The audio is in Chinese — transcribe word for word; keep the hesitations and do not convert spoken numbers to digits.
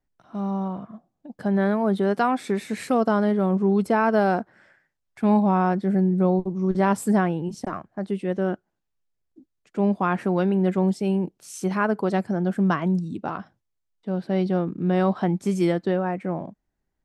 哦，可能我觉得当时是受到那种儒家的中华，就是儒儒家思想影响，他就觉得中华是文明的中心，其他的国家可能都是蛮夷吧，就所以就没有很积极的对外这种